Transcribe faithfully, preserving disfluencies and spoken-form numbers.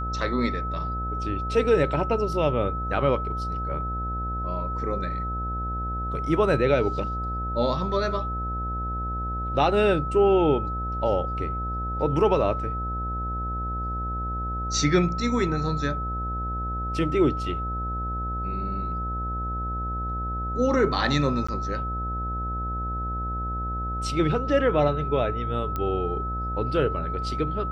작용이 됐다. 그렇지. 최근 약간 핫한 선수 하면 야말밖에 없으니까. 어 그러네. 그럼 이번에 내가 해볼까? 어 한번 해봐. 나는 좀 어 오케이. 어 물어봐 나한테. 지금 뛰고 있는 선수야? 지금 뛰고 있지. 음 골을 많이 넣는 선수야? 지금 현재를 말하는 거 아니면 뭐 언제를 말하는 거? 지금 현